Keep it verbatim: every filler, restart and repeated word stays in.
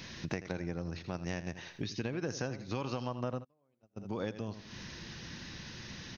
tekrar geri alışman yani. Üstüne bir de sen zor zamanlarında oynadın bu add-on